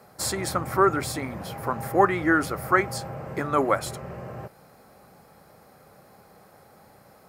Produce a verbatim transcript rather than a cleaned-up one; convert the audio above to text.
See some further scenes from forty years of freights in the West.